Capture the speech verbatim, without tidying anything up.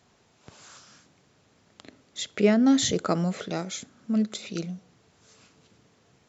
шпионаж и камуфляж мультфильм